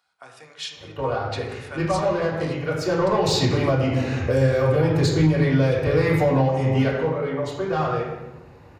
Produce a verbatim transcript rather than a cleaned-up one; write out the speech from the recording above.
Vi parole anche di Graziano Rossi prima di eh, ovviamente spegnere il telefono e di accorrere in ospedale.